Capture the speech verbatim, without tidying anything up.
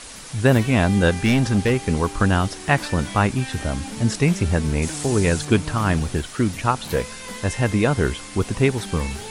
Then again, the beans and bacon were pronounced excellent by each of them, and Stacy had made fully as good time with his crude chopsticks as had the others with the tablespoon.